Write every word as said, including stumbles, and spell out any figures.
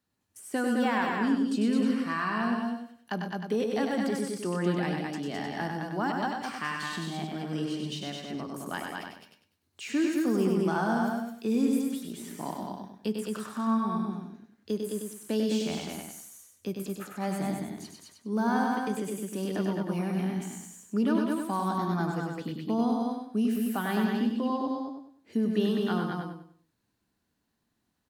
So yeah, we do have a, a bit of a distorted idea of what a passionate relationship looks like. Truthfully, love is peaceful. It's calm. It's spacious. It's present. Love is a state of awareness. We don't fall in love with people. We find people who, being a